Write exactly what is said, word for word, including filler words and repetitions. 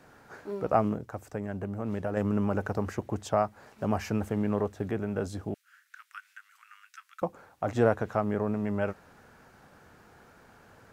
በጣም ከፍተኛ እንደሚሆን ሜዳ ላይ ምንም መለከተም ሽኩቻ ለማሸነፍ የሚኖረው ትግል እንደዚሁ ከባድ እንደሚሆን ነው የምንጠብቀው አልጄሪያ ከካሜሩንም የሚያደርገው